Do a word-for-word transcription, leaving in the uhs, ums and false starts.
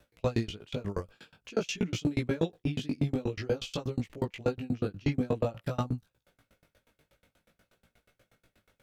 plays, et cetera. Just shoot us an email, easy email address, southern sports legends at gmail dot com.